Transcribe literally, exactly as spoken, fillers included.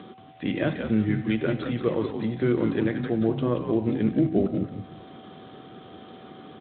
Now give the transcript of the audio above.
Die ersten Hybridantriebe aus Diesel- und Elektromotor wurden in U-Booten